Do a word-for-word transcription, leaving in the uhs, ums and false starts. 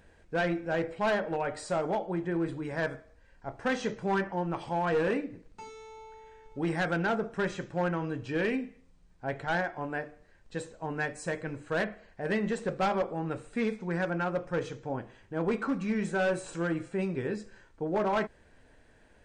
They, they play it like so. What we do is we have a pressure point on the high E. We have another pressure point on the G, okay, on that, just on that second fret. And then just above it on the fifth, we have another pressure point. Now we could use those three fingers, but what I